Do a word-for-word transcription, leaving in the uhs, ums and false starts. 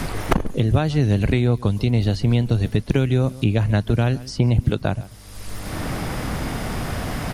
El valle del río contiene yacimientos de petróleo y gas natural sin explotar.